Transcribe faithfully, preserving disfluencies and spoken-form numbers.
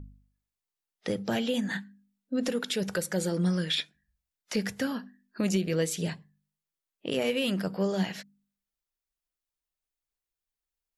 «Ты Полина», — вдруг четко сказал малыш. «Ты кто?» — удивилась я. «Я Венька Кулаев».